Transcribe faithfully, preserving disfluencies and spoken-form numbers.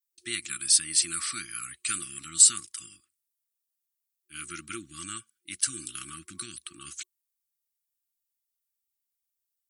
speglade sig i sina sjöar, kanaler och salthav. Över broarna, i tunnlarna och på gatorna